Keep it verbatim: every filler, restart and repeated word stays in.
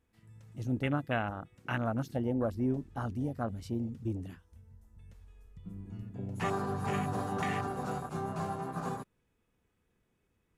És un tema que en la nostra llengua es diu El dia que el vaixell vindrà.